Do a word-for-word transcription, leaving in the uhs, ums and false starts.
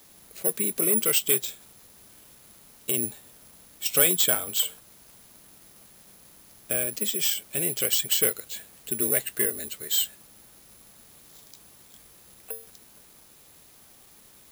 for people interested in strange sounds, uh, this is an interesting circuit to do experiments with.